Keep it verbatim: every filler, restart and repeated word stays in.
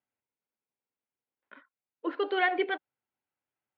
उसको तुरंत ही पत